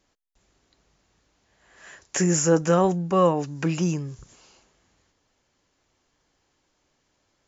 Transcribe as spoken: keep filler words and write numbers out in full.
ты задолбал блин